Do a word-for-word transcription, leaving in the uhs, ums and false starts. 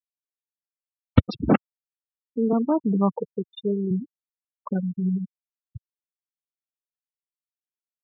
Добавь два куска черники в корзину.